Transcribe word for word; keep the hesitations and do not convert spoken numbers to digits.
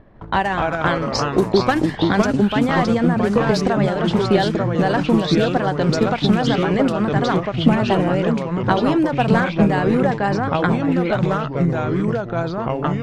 Ara, Ara ens ocupen, ens acompanya Ariadna Rico, que és treballadora social de la Fundació per a l'Atenció a Persones Dependents. Bona tarda. Bona tarda, Vero. Avui hem de parlar de viure a casa amb viure a casa